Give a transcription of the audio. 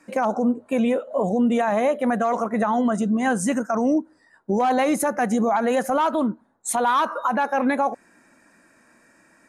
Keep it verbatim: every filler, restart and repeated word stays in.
क्या हुक्म के लिए हुक्म दिया है कि मैं दौड़ करके जाऊं मस्जिद में और जिक्र करूं। वलैसा तजिबु अलैहि सलातुन, सलात अदा करने का